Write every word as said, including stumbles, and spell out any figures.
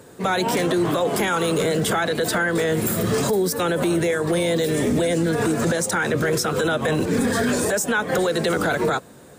Everybody can do vote counting and try to determine who's going to be there when and when would be the best time to bring something up. And that's not the way the Democratic process.